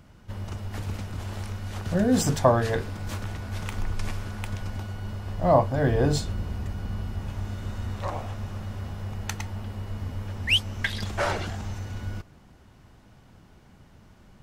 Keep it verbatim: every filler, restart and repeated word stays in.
Where is the target? Oh, there he is.